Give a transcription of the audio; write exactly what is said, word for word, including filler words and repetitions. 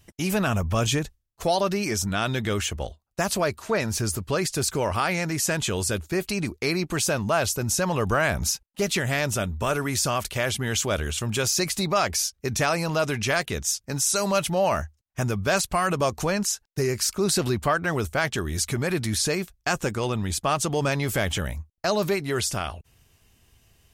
Even on a budget, quality is non-negotiable. That's why Quince is the place to score high-end essentials at fifty to eighty percent less than similar brands. Get your hands on buttery soft cashmere sweaters from just sixty bucks, Italian leather jackets, and so much more. And the best part about Quince, they exclusively partner with factories committed to safe, ethical, and responsible manufacturing. Elevate your style